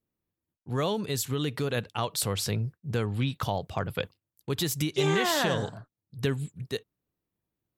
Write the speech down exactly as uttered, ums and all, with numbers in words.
Rome is really good at outsourcing the recall part of it, which is the yeah. initial, the, the